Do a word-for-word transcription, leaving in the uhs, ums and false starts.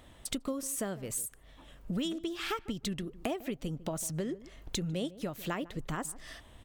Coast service. We'll be happy to do everything possible to make your flight with us